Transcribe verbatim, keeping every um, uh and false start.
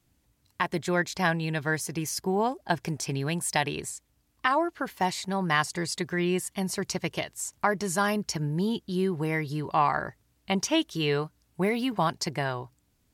at the Georgetown University School of Continuing Studies. Our professional master's degrees and certificates are designed to meet you where you are and take you where you want to go.